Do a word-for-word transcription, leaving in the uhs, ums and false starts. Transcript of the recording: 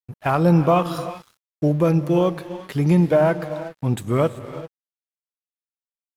Erlenbach, Obernburg, Klingenberg und Wörth